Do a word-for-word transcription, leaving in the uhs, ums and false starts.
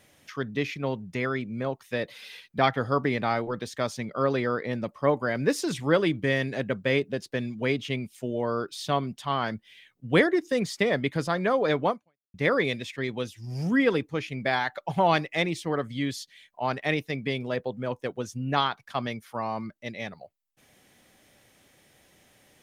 traditional dairy milk that Doctor Herbie and I were discussing earlier in the program. This has really been a debate that's been waging for some time. Where do things stand? Because I know at one point, dairy industry was really pushing back on any sort of use on anything being labeled milk that was not coming from an animal.